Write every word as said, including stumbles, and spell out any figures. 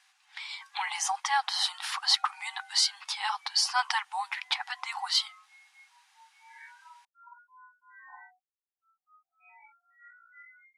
On les enterre dans une fosse commune au cimetière de Saint-Alban du Cap des Rosiers.